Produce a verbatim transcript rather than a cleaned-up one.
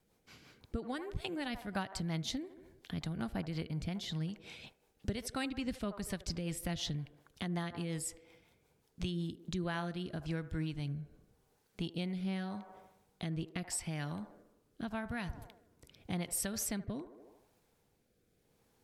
But one thing that I forgot to mention, I don't know if I did it intentionally, but it's going to be the focus of today's session, and that is the duality of your breathing, the inhale and the exhale of our breath. And it's so simple.